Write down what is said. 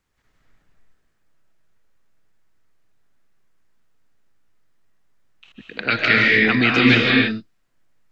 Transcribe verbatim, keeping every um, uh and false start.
Ok, a mí también.